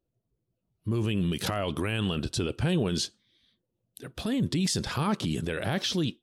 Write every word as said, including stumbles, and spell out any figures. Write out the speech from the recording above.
Moving Mikael Granlund to the Penguins, they're playing decent hockey, and they're actually